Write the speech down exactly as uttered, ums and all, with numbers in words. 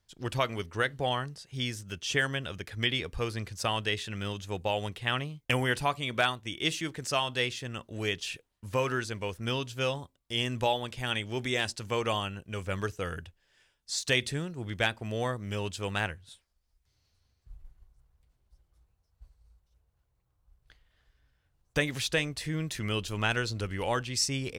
We're talking with Greg Barnes. He's the chairman of the committee opposing consolidation in Milledgeville, Baldwin County. And we are talking about the issue of consolidation, which voters in both Milledgeville and Baldwin County will be asked to vote on November third. Stay tuned. We'll be back with more Milledgeville Matters. Thank you for staying tuned to Milledgeville Matters on W R G C